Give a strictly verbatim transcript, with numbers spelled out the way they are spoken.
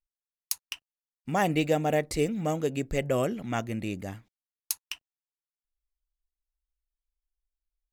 Ma ndiga marateng' maonge gi pedal mag ndiga.